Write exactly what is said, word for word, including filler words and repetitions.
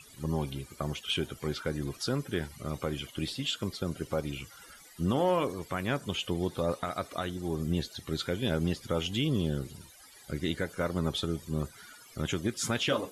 многие, потому что все это происходило в центре Парижа, в туристическом центре Парижа. Но понятно, что вот о, о, о его месте происхождения, о месте рождения, и как Кармен абсолютно четко говорит, сначала